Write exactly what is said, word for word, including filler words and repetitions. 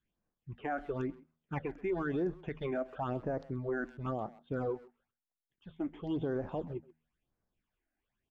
and calculate. I can see where it is picking up contact and where it's not. So just some tools there to help me